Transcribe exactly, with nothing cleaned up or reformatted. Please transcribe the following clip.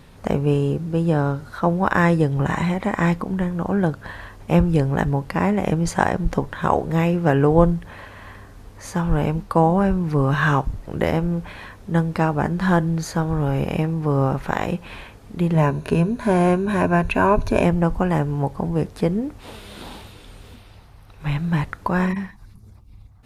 Tại vì bây giờ không có ai dừng lại hết á, ai cũng đang nỗ lực. Em dừng lại một cái là em sợ em tụt hậu ngay và luôn. Xong rồi em cố, em vừa học để em nâng cao bản thân, xong rồi em vừa phải đi làm kiếm thêm hai ba job, chứ em đâu có làm một công việc chính. Mà em mệt quá.